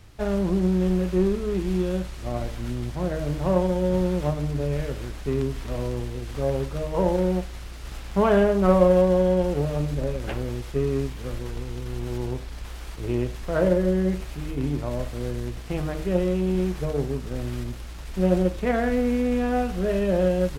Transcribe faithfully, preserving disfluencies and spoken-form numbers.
Down in the dewiest garden when no one there to go, go, go, when no one there to go. His first she offered him a gay gold ring, then a cherry as red